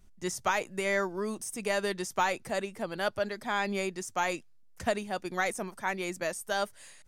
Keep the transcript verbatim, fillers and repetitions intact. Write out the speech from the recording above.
despite their roots together, despite Cudi coming up under Kanye, despite Cudi helping write some of Kanye's best stuff,